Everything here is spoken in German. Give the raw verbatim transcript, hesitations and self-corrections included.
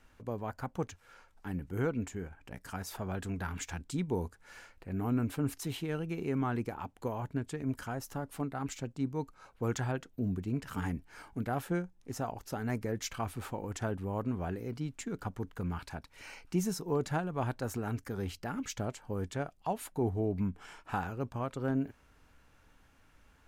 aber war kaputt. Eine Behördentür der Kreisverwaltung Darmstadt-Dieburg. Der neunundfünfzigjährige ehemalige Abgeordnete im Kreistag von Darmstadt-Dieburg wollte halt unbedingt rein. Und dafür ist er auch zu einer Geldstrafe verurteilt worden, weil er die Tür kaputt gemacht hat. Dieses Urteil aber hat das Landgericht Darmstadt heute aufgehoben. H R-Reporterin